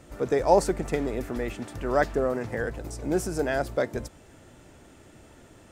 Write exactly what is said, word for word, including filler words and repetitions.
but they also contain the information to direct their own inheritance. And this is an aspect that's